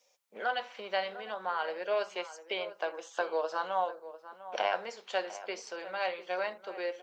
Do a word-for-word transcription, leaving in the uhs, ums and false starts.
Non è finita nemmeno male, però si è spenta questa cosa, no? Eh, a me succede spesso che magari mi frequento per